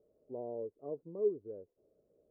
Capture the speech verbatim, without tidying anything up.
Laws of Moses.